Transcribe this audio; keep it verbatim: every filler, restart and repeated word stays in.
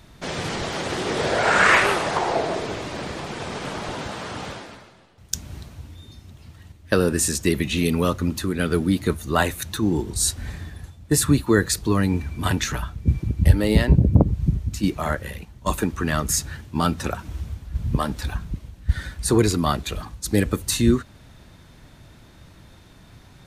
Hello, this is David G, and welcome to another week of Life Tools. This week we're exploring mantra, M A N T R A, often pronounced mantra, mantra. So what is a mantra? It's made up of two